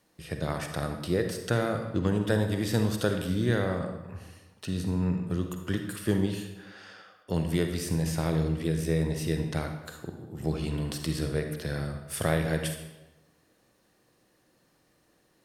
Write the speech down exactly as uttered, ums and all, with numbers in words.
Da stand jetzt, da übernimmt eine gewisse Nostalgie äh, diesen Rückblick für mich und wir wissen es alle und wir sehen es jeden Tag, wohin uns dieser Weg der Freiheit